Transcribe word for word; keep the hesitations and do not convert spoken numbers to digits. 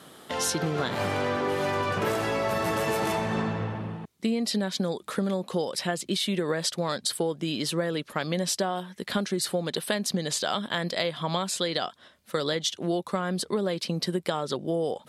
Sydney Lang. The International Criminal Court has issued arrest warrants for the Israeli Prime Minister, the country's former defence minister and a Hamas leader for alleged war crimes relating to the Gaza war.